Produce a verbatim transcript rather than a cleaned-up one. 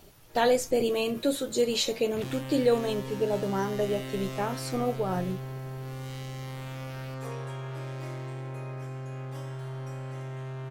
Tale esperimento suggerisce che non tutti gli aumenti della domanda di attività sono uguali.